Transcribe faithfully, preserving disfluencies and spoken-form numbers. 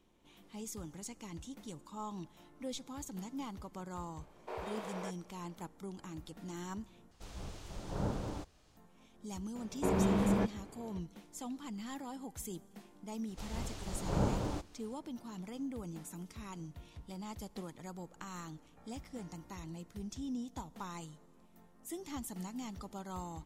ให้ส่วนราชการที่เกี่ยวข้องโดยเฉพาะสำนักงานกปร.รีบดำเนินการปรับปรุงอ่างเก็บน้ำและเมื่อวันที่สิบสองสิงหาคมสองพันห้าร้อยหกสิบได้มีพระราชกระแสถือว่าเป็นความเร่งด่วนอย่างสำคัญและน่าจะตรวจระบบอ่างและเขื่อนต่างๆในพื้นที่นี้ต่อไปซึ่งทางสำนักงานกปร.